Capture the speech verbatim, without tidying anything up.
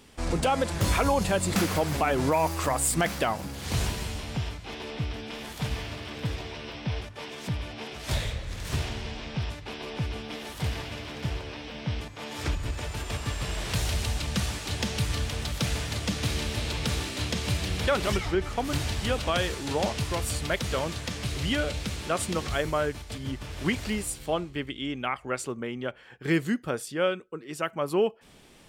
Und damit hallo und herzlich willkommen bei Raw Cross SmackDown. Ja, und damit willkommen hier bei Raw Cross SmackDown. Wir lassen noch einmal die Weeklies von W W E nach WrestleMania Revue passieren. Und ich sag mal so,